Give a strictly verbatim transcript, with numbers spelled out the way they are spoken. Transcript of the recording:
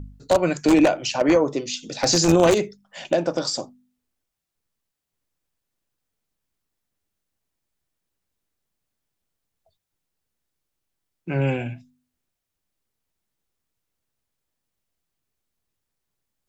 بتضطر انك تقول لا مش هبيعه وتمشي، بتحسس ان هو ايه، لا انت تخسر. امم